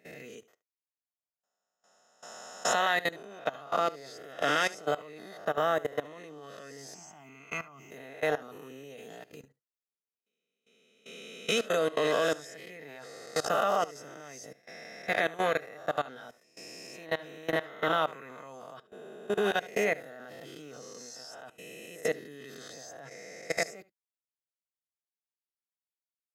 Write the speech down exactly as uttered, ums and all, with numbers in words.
Salainen ja naisella oli yhtä laaja ja monimuotoinen sisäinen elämä kuin miehilläkin. Vihdoin oli olemassa kirja, jossa tavalliset naiset, sekä nuoret että vanhat, sinä, minä ja naapurin rouva, puhuivat tiedämättä kiihottumisesta, itsetyydytyksestä sekä